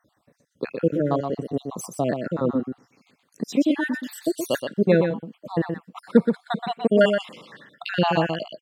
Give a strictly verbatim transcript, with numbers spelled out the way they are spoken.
overall everything else. So, um, it's really hard to fix it, you know. uh,